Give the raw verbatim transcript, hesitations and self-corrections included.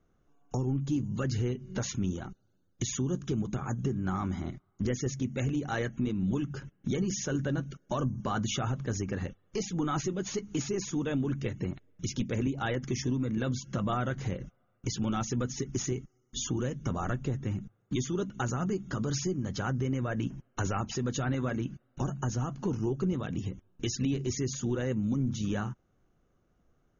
और उनकी वजह तस्मिया। इस सूरत के मुतअद्दिद नाम हैं, जैसे इसकी पहली आयत में मुल्क यानी सल्तनत और बादशाहत का जिक्र है। इस मुनासिबत से इसे सूरह मुल्क कहते हैं। इसकी पहली आयत के शुरू में लफ्ज तबारक है, इस मुनासिबत से इसे सूरह तबारक कहते हैं। ये सूरत अजाब कब्र से नजात देने वाली, अजाब से बचाने वाली और अजाब को रोकने वाली है, इसलिए इसे सूरह मुंजिया